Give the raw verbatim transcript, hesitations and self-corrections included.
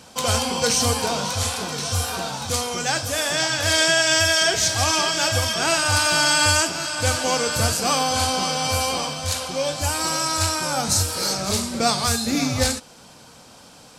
بنده شدم دولتش آمد و من به مرتضی دو دست به علی